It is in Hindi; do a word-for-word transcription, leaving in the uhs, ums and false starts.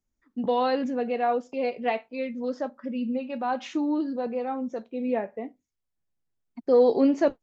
बॉल्स वगैरह, उसके रैकेट, वो सब खरीदने के बाद शूज वगैरह उन सब के भी आते हैं। तो उन सब